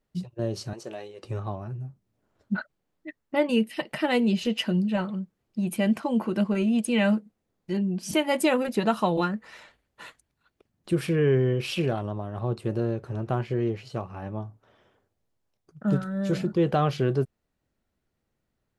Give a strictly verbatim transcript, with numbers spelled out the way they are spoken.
现在想起来也挺好玩的。那你看，看来你是成长了，以前痛苦的回忆竟然，嗯，现在竟然会觉得好玩。就是释然了嘛，然后觉得可能当时也是小孩嘛，对，就是嗯，对当时的